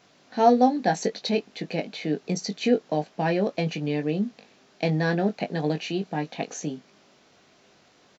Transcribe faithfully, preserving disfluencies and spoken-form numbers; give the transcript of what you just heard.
how long does it take to get to Institute of BioEngineering and Nanotechnology by taxi